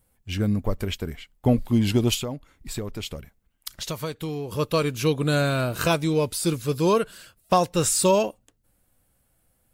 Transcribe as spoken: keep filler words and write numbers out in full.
jogando no quatro três três. Com que os jogadores são, isso é outra história. Está feito o relatório de jogo na Rádio Observador. Falta só